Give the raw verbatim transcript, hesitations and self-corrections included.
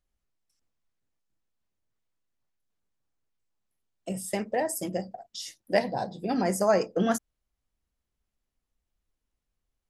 É sempre assim, verdade. Verdade, viu? Mas olha, uma